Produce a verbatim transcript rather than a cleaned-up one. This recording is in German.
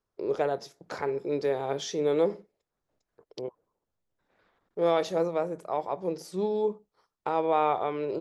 relativ bekannt in der Schiene, ne? Ja, ich höre so was jetzt auch ab und zu, aber, ähm,